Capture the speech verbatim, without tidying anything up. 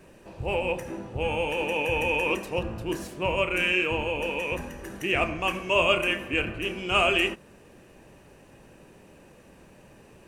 Oh, oh, totus floreo, viam amore virginali.